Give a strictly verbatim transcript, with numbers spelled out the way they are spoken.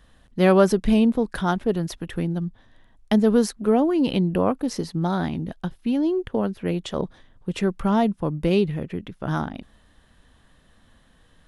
There was a painful confidence between them, and there was growing in Dorcas's mind a feeling towards Rachel which her pride forbade her to define.